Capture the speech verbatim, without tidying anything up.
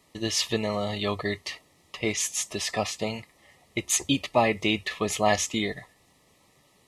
This vanilla yogurt tastes disgusting. Its eat-by date was last year.